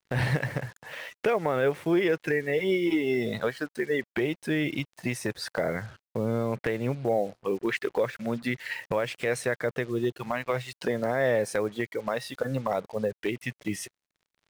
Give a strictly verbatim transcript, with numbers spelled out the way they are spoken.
Então, mano, eu fui, eu treinei. Hoje eu treinei peito e, e tríceps, cara. Foi um treininho bom. Eu gosto, eu gosto muito de. Eu acho que essa é a categoria que eu mais gosto de treinar. É essa. É o dia que eu mais fico animado, quando é peito e tríceps.